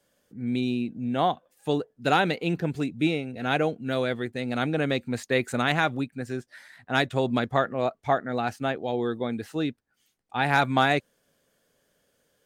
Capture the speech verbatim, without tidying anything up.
me not full, that I'm an incomplete being and I don't know everything and I'm going to make mistakes and I have weaknesses. And I told my partner partner last night while we were going to sleep, I have my